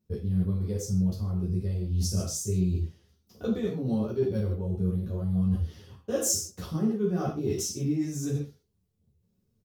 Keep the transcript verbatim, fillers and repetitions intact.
But you know, when we get some more time with the game, you start to see a bit more, a bit better world building going on. That's kind of about it. It is